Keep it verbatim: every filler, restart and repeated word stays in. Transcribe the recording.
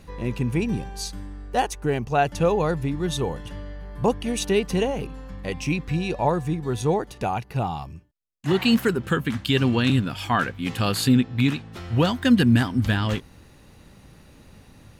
and convenience. That's Grand Plateau R V Resort. Book your stay today at g p r v resort dot com. Looking for the perfect getaway in the heart of Utah's scenic beauty? Welcome to Mountain Valley.